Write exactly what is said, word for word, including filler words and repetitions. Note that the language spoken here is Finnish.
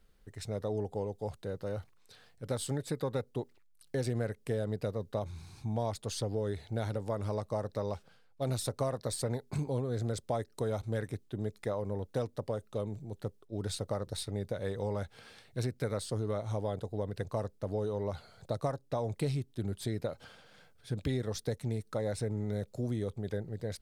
näitä ulkoilukohteita. Ja, ja tässä on nyt sitten otettu esimerkkejä, mitä tota maastossa voi nähdä vanhalla kartalla. Vanhassa kartassa niin on esimerkiksi paikkoja merkitty, mitkä on ollut telttapaikkoja, mutta uudessa kartassa niitä ei ole. Ja sitten tässä on hyvä havaintokuva, miten kartta voi olla, tai kartta on kehittynyt siitä, sen piirrostekniikka ja sen kuviot, miten, miten